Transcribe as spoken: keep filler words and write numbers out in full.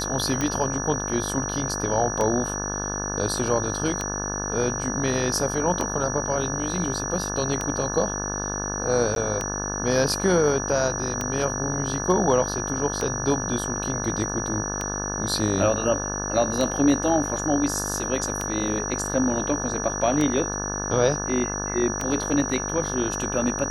On s'est vite rendu compte que Soul King c'était vraiment pas ouf, euh, ce genre de truc. Euh, du... Mais ça fait longtemps qu'on n'a pas parlé de musique, je sais pas si t'en écoutes encore. Euh... Mais est-ce que t'as des meilleurs goûts musicaux ou alors c'est toujours cette dope de Soul King que t'écoutes ou, ou c'est... Alors dans, un, alors dans un premier temps, franchement oui, c'est vrai que ça fait extrêmement longtemps qu'on s'est pas reparlé, Elliot. Ouais. Et, et pour être honnête avec toi, je, je te permets pas